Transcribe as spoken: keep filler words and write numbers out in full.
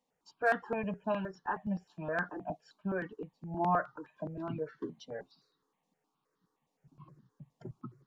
spread through the planet's atmosphere and obscured its more familiar features.